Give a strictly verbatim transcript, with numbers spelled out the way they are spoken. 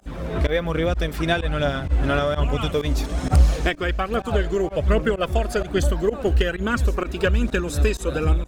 che abbiamo arrivato in finale non, la, non l'avevamo potuto vincere. Ecco, hai parlato del gruppo, proprio la forza di questo gruppo che è rimasto praticamente lo stesso dell'anno